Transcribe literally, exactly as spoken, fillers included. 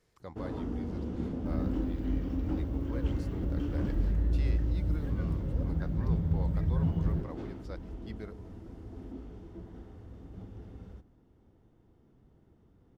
компании Blizzard, League of Legends, ну и так далее. Те игры, ну, по которым уже проводится кибер